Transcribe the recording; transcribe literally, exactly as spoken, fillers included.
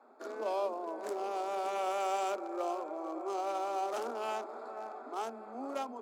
خواهر را من نورم